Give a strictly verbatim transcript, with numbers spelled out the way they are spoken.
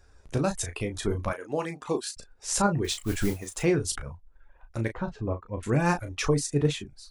The letter came to him by the morning post, sandwiched between his tailor's bill and a catalogue of rare and choice editions.